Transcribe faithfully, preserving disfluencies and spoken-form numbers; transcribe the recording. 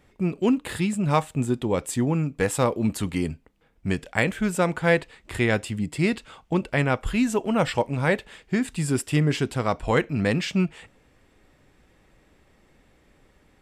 und krisenhaften Situationen besser umzugehen. Mit Einfühlsamkeit, Kreativität und einer Prise Unerschrockenheit hilft die systemische Therapeutin Menschen,